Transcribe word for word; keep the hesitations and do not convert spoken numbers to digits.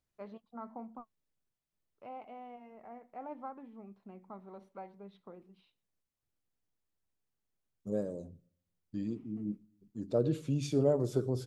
A gente não acompanha, é, é, é é levado junto, né, com a velocidade das coisas. É, e, e, e tá difícil, né? Você conseguir